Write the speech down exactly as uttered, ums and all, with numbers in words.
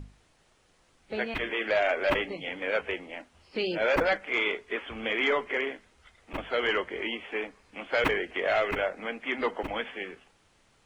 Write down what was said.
Sáquele la, la etnia y me da Peña. Sí. La verdad que es un mediocre, no sabe lo que dice, no sabe de qué habla, no entiendo cómo es el,